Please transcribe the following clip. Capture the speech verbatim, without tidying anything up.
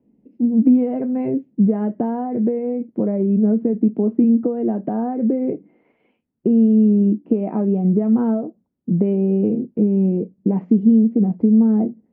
viernes ya tarde, por ahí no sé, tipo cinco de la tarde, y que habían llamado de eh, la Sijín, si no estoy mal,